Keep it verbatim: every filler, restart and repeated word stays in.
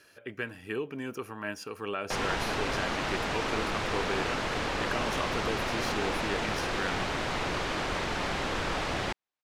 Ik ben heel benieuwd of er mensen, of er luisteraars zijn die dit ook willen gaan proberen. Je kan ons altijd eventjes uh, via Instagram